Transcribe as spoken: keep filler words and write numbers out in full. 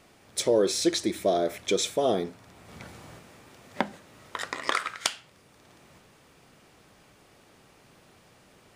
Tar is sixty-five, just fine.